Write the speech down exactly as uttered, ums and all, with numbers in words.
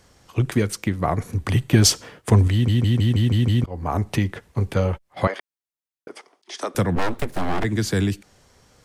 rückwärtsgewandten Blickes von Wien, Romantik und der Heurigkeit. Statt der Romantik der heurigen Geselligkeit